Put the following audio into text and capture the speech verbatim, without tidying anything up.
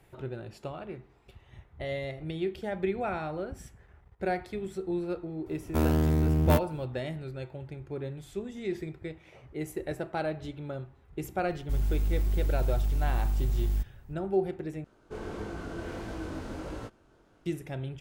pra ver na história, é, meio que abriu alas para que os, os, o, esses artistas pós-modernos, né, contemporâneos surgissem, porque esse, essa paradigma, esse paradigma que foi quebrado, eu acho que na arte de não vou representar fisicamente